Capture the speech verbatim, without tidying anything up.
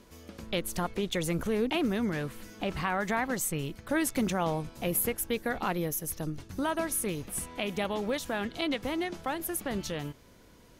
Its top features include a moonroof, a power driver's seat, cruise control, a six-speaker audio system, leather seats, a double wishbone independent front suspension.